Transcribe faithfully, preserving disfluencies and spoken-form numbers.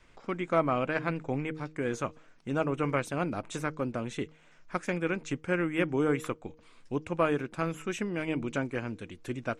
쿠리가 마을의 한 공립학교에서 이날 오전 발생한 납치 사건 당시 학생들은 집회를 위해 모여 있었고 오토바이를 탄 수십 명의 무장괴한들이 들이닥쳐